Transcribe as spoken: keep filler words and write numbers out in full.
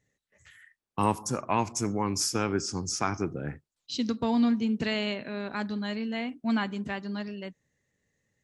After after one service on Saturday. Și după unul dintre uh, adunările, una dintre adunările